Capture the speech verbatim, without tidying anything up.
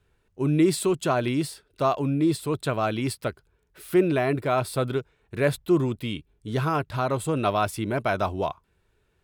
انیس سو چالیس تا انیس سو چوالیس تک فن لینڈ کا صدر ریستو روتی یہاں اٹھارہ سو نواسی میں پیدا ہوا.